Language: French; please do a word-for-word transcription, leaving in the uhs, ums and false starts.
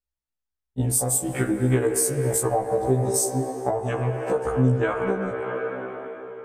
Il s'ensuit que les deux galaxies vont se rencontrer d'ici environ quatre milliards d'années.